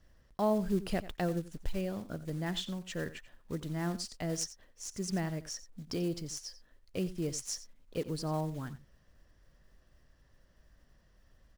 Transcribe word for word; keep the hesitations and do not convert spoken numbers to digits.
All who kept out of the pale of the national church were denounced as schismatics, deists, atheists. It was all one.